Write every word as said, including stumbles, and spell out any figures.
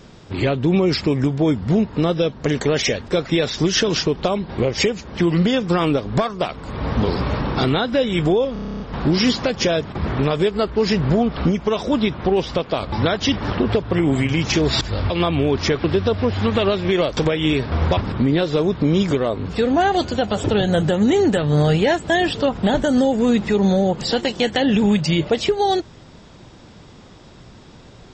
Я думаю, что любой бунт надо прекращать. Как я слышал, что там вообще в тюрьме в Грандах бардак был. А надо его ужесточать. Наверное, тоже бунт не проходит просто так. Значит, кто-то преувеличился, полномочия. Вот это просто надо разбирать. Свои. Меня зовут Мигрант. Тюрьма вот эта построена давным-давно. Я знаю, что надо новую тюрьму. Все-таки это люди. Почему он...